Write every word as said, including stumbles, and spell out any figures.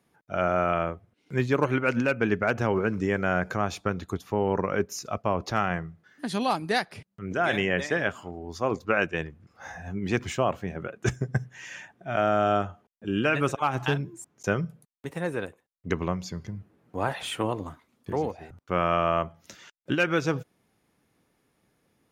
آه نجي نروح لبعد اللعبة اللي بعدها، وعندي أنا كراش بانديكوت فور اتس about time. ما شاء الله مداك مداني يا شيخ، ووصلت بعد يعني مشيت مشوار فيها بعد. آه اللعبة صراحة سم متى نزلت؟ قبل أمس يمكن. وحش والله روح. فاللعبة